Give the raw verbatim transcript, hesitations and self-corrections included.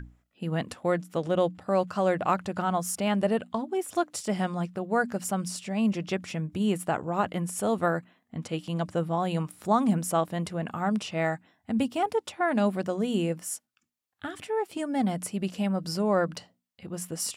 He went towards the little pearl-colored octagonal stand that had always looked to him like the work of some strange Egyptian bees that wrought in silver, and taking up the volume, flung himself into an armchair and began to turn over the leaves. After a few minutes, he became absorbed. It was the